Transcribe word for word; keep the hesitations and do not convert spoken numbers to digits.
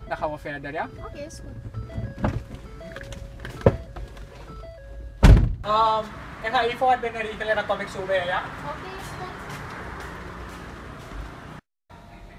Dan gaan we verder, ja? Oké, okay, is goed. Um, ik ga even wat binnen regelen en dan kom ik zo bij, ja? Oké, okay, is goed.